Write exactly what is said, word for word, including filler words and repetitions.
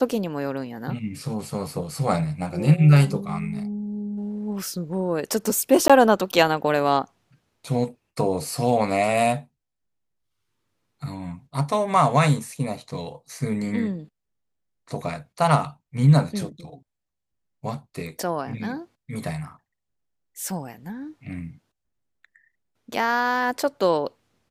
時にもよるんやな。うん、そうそうそう、そうやね。なんか年代とかあんねん。おー、すごい。ちょっとスペシャルな時やな、これは。ちょっと、そうね。うん。あと、まあ、ワイン好きな人、数人うん。とかやったら、みんなでうん。ちょっと割って、うん、そうやな。みたいな。そうやな。うん。いやー、ちょっと